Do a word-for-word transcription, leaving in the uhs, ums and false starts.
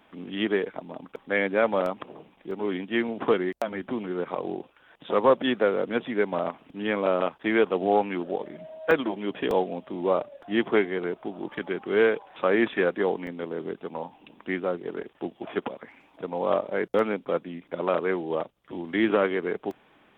一类哈嘛，那个家嘛，有没有引进会的干没doen的好，什么比的没事的嘛，面了这个的网友播的，哎路有票我都话，一块给的不够票的对，谁写掉你的那个就喏，理解给的不够票吧的，就喏话哎，当然把的搞了的话，都理解给的不。